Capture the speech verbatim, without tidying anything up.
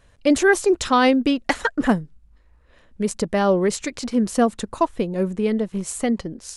Interesting time be... Mister Bell restricted himself to coughing over the end of his sentence.